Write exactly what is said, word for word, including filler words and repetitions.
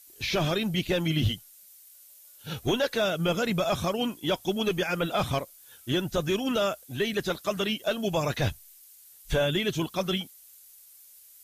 شهر بكامله. هناك مغاربة آخرون يقومون بعمل آخر، ينتظرون ليلة القدر المباركة. فليلة القدر